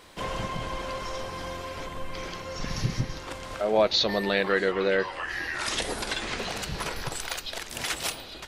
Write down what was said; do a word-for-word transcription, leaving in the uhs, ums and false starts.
I watched someone land right over there.